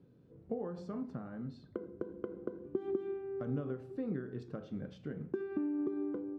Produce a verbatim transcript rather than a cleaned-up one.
Or sometimes another finger is touching that string.